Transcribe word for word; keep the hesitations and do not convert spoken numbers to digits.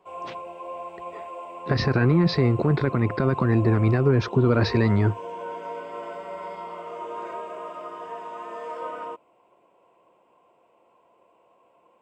La serranía se encuentra conectada con el denominado escudo brasileño.